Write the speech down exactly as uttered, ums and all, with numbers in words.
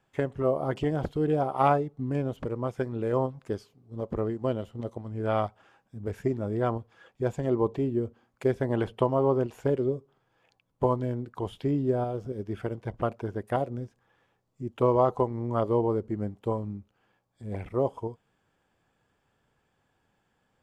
Ejemplo, aquí en Asturias hay menos, pero más en León, que es una provi- bueno, es una comunidad vecina, digamos, y hacen el botillo, que es en el estómago del cerdo, ponen costillas, eh, diferentes partes de carnes, y todo va con un adobo de pimentón eh, rojo.